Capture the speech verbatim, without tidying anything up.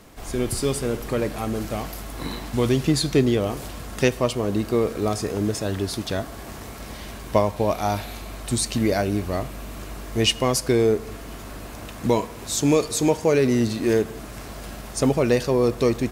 c'est notre soeur, c'est notre collègue en même temps. Bon, dañ koy soutenir hein. Très franchement di ko lancer un message de soutien par rapport à tout ce qui lui arrive hein. Mais je pense que bon su ma su ma xoolee lii sama xol day xaw a tooy tuuti